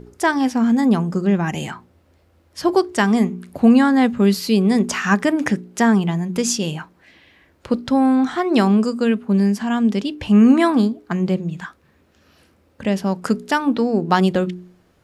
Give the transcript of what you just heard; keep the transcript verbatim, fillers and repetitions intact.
소극장에서 하는 연극을 말해요. 소극장은 공연을 볼 수 있는 작은 극장이라는 뜻이에요. 보통 한 연극을 보는 사람들이 백 명이 안 됩니다. 그래서 극장도 많이 넓,